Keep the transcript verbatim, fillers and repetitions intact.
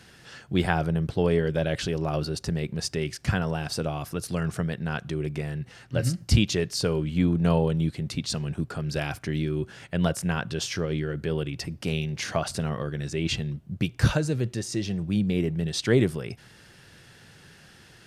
We have an employer that actually allows us to make mistakes, kind of laughs it off. Let's learn from it, not do it again. Let's mm-hmm. teach it so you know and you can teach someone who comes after you. And let's not destroy your ability to gain trust in our organization because of a decision we made administratively.